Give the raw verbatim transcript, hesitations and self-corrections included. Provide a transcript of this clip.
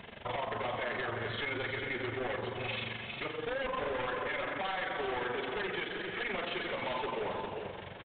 I'll talk about that here as soon as I get to the boards. The four board and a five board is pretty, just, pretty much just a muscle board.